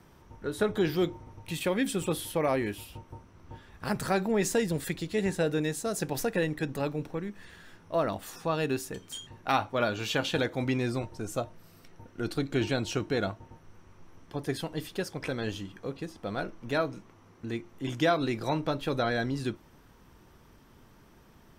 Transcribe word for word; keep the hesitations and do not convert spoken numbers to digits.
Le seul que je veux qui survive, ce soit Solarius. Un dragon et ça, ils ont fait kékette et ça a donné ça. C'est pour ça qu'elle a une queue de dragon poilu. Oh l'enfoiré de sept. Ah, voilà, je cherchais la combinaison, c'est ça. Le truc que je viens de choper là. Protection efficace contre la magie. Ok, c'est pas mal. Garde les... Il garde les grandes peintures d'Aramis de...